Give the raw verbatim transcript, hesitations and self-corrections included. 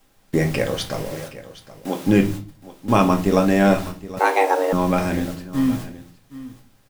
kerrostaloja. Mutta nyt maailmantilanne ja rakentaminen on vähän nyt.